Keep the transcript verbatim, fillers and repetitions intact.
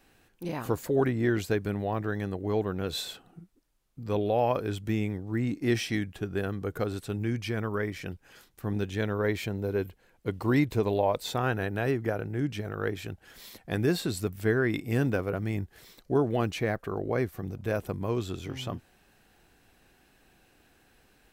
Yeah. For forty years, they've been wandering in the wilderness. The law is being reissued to them because it's a new generation from the generation that had agreed to the law at Sinai. Now you've got a new generation. And this is the very end of it. I mean, we're one chapter away from the death of Moses or something.